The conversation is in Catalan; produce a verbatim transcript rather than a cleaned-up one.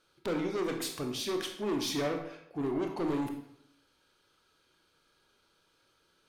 període d'expansió exponencial conegut com a